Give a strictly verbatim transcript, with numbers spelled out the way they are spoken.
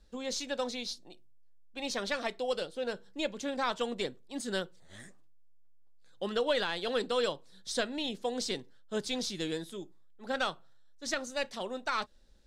出一些新的东西，你比你想象还多的，所以呢，你也不确定它的终点。因此呢，我们的未来永远都有神秘、风险和惊喜的元素。你们看到，这像是在讨论大。